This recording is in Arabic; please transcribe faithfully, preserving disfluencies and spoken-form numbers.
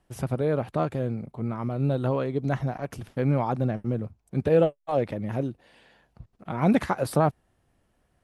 السفريه رحتها كان كنا عملنا اللي هو ايه، جبنا احنا اكل فاهمني وقعدنا نعمله. انت ايه رايك يعني؟ هل عندك حق الصراحه